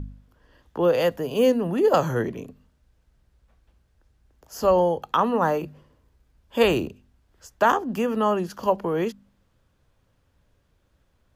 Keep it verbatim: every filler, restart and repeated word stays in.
But at the end, we are hurting. So I'm like, hey, stop giving all these corporations